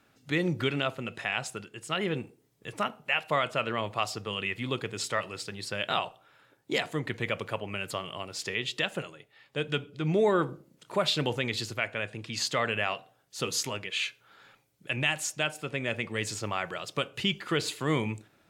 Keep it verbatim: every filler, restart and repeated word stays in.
been good enough in the past that it's not even it's not that far outside the realm of possibility. If you look at this start list and you say, oh, yeah, Froome could pick up a couple minutes on, on a stage, definitely. The, the the more questionable thing is just the fact that I think he started out so sluggish. And that's that's the thing that I think raises some eyebrows. But peak Chris Froome,